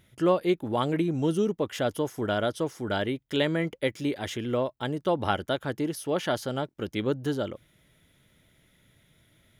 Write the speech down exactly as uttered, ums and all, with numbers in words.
तातूंतलो एक वांगडी मजूर पक्षाचो फुडाराचो फुडारी क्लेमेंट ऍटली आशिल्लो आनी तो भारताखातीर स्वशासनाक प्रतिबद्ध जालो.